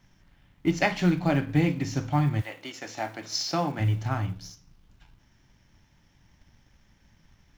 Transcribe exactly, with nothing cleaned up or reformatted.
It's actually quite a big disappointment that this has happened so many times.